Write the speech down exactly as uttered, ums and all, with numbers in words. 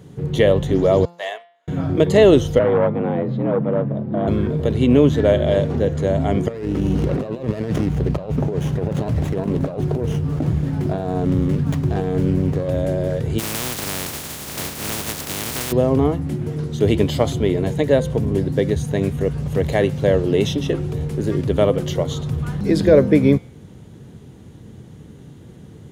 gel too well with them. Matteo is very organised, you know, but um, but he knows that I uh, that uh, I'm very I've got a lot of energy for the golf course, for what's actually on the golf course, um, and uh, he well now, so he can trust me, and I think that's probably the biggest thing for a, for a caddy-player relationship, is that we develop a trust. He's got a big impact.